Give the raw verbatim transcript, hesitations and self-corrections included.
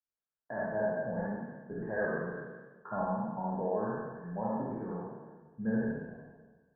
At that point, the terrorists come on board, and one superhero, Medicine Man,